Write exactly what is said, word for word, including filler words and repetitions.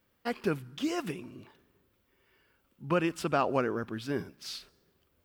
act of giving, but it's about what it represents.